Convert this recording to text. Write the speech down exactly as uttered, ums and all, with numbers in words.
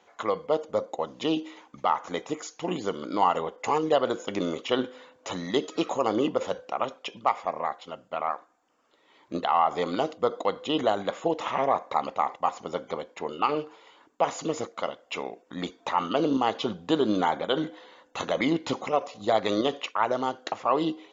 ክሎበት በቆጂ በአትሌቲክስ ቱሪዝም ነዋሪዎቿን ሊያበለጽግ የሚችል ትልቅ ኢኮኖሚ በፈጠረች ባፈራች ነበር። እንደ አዋዜ እምነት በቆጂ ላለፉት ሃያ አራት ዓመታት ባስመዘገበችውና ባስመሰከረችው ሊታመን የማይችል ድልና ገድል ተገቢው ትኩረት ያገኘች ዓለም አቀፋዊ